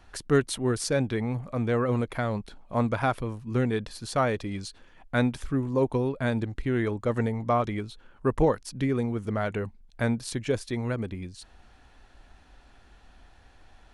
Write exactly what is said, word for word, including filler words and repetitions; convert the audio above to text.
Experts were sending on their own account, on behalf of learned societies, and through local and imperial governing bodies, reports dealing with the matter and suggesting remedies.